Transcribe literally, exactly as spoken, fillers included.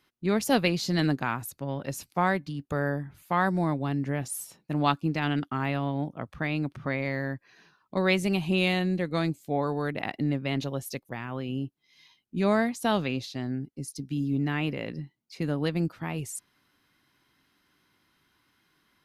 Your salvation in the gospel is far deeper, far more wondrous than walking down an aisle or praying a prayer or raising a hand or going forward at an evangelistic rally. Your salvation is to be united to the living Christ.